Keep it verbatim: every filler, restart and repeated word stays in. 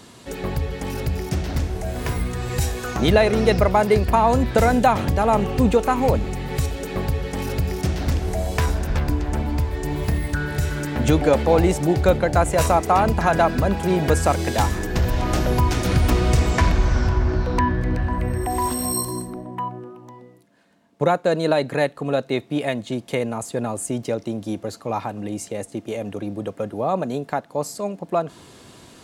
Nilai ringgit berbanding pound terendah dalam tujuh tahun. Juga polis buka kertas siasatan terhadap Menteri Besar Kedah. Purata nilai grade kumulatif P N G K Nasional Sijil Tinggi Persekolahan Malaysia S T P M dua ribu dua puluh dua meningkat kosong perpuluhan